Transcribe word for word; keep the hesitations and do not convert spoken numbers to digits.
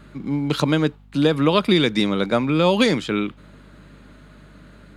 מחממת לב לא רק לילדים, אלא גם להורים של...